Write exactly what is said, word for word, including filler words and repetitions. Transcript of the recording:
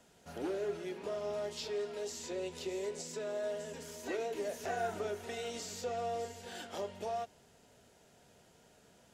Will you march in the sinking sand? Will there ever be sun upon